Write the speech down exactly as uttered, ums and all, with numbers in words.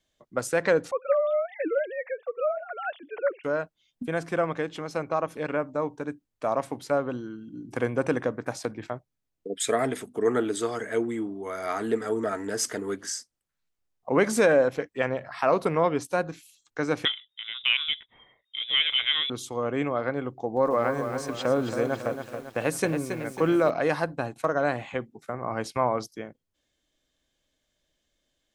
بس هي كانت فترة شوية، في ناس كتيرة ما كانتش مثلا تعرف ايه الراب ده، وابتدت تعرفه بسبب الترندات اللي كانت بتحصل دي، فاهم؟ وبصراحة اللي في الكورونا اللي ظهر قوي وعلم قوي مع الناس كان ويجز. ويجز في- يعني حلاوته ان هو بيستهدف كذا فئة، للصغيرين واغاني للكبار واغاني للناس الشباب اللي زينا، فتحس ان كل اي حد هيتفرج عليها هيحبه، فاهم؟ او هيسمعه قصدي يعني.